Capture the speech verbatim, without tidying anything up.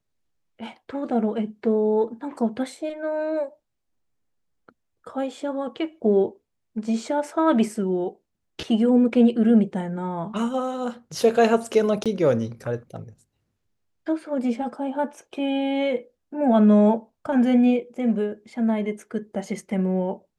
え、どうだろう。えっと、なんか私の会社は結構自社サービスを企業向けに売るみたいな、ああ、自社開発系の企業に行かれてたんです。そうそう、自社開発系、もうあの、完全に全部社内で作ったシステムを